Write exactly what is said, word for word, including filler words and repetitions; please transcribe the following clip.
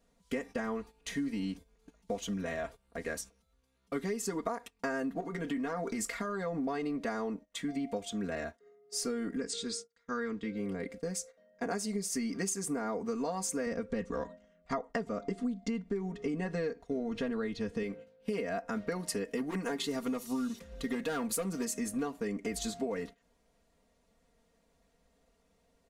get down to the bottom layer, I guess. Okay, so we're back, and what we're going to do now is carry on mining down to the bottom layer. So let's just carry on digging like this, and as you can see, this is now the last layer of bedrock. However, if we did build a nether core generator thing here and built it, it wouldn't actually have enough room to go down, because under this is nothing, it's just void.